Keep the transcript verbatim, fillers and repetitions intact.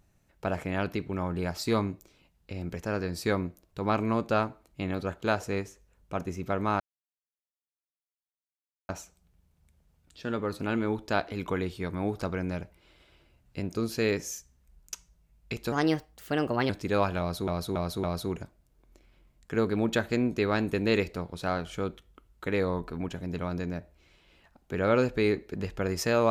para generar tipo una obligación en prestar atención, tomar nota en otras clases, participar más. Yo en lo personal me gusta el colegio, me gusta aprender. Entonces, estos años fueron como años tirados a la basura, basura, basura, basura. Creo que mucha gente va a entender esto, o sea, yo creo que mucha gente lo va a entender. Pero haber despe- desperdiciado